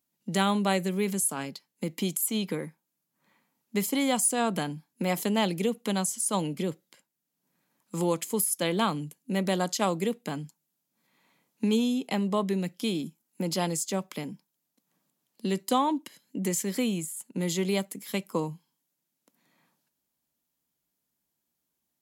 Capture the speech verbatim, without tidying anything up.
Down by the Riverside med Pete Seeger. Befria Södern med F N L-gruppernas sånggrupp. Vårt fosterland med Bella Ciao-gruppen. Me and Bobby McGee med Janis Joplin. Le Temple des Cerises med Juliette Gréco.